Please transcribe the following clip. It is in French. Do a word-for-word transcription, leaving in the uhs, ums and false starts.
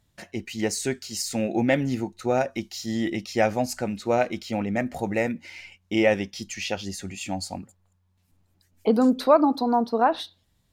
Et puis il y a ceux qui sont au même niveau que toi et qui, et qui avancent comme toi et qui ont les mêmes problèmes et avec qui tu cherches des solutions ensemble. Et donc toi, dans ton entourage,